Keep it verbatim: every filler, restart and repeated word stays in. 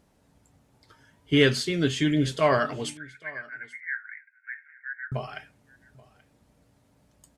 He had seen the shooting star and was preparing to get married nearby.